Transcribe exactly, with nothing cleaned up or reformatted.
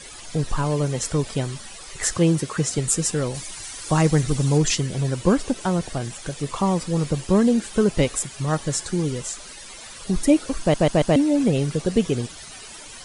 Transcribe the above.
O Paula Nestocium, exclaims the Christian Cicero, vibrant with emotion and in a burst of eloquence that recalls one of the burning Philippics of Marcus Tullius, who take offense by your names at the beginning.